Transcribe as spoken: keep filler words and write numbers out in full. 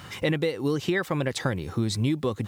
In a bit, we'll hear from an attorney whose new book